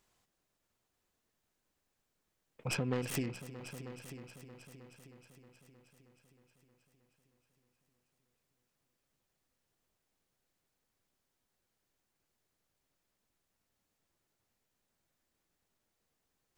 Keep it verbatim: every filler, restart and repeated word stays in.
عشان ما ينفيش.